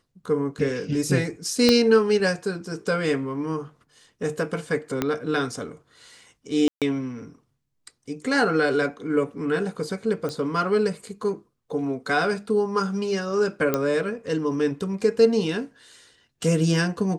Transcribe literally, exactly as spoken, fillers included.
Como que dicen, sí, no, mira, esto, esto está bien, vamos, está perfecto, la- lánzalo. Mm, Y claro, la- la- lo- una de las cosas que le pasó a Marvel es que co- como cada vez tuvo más miedo de perder el momentum que tenía, querían como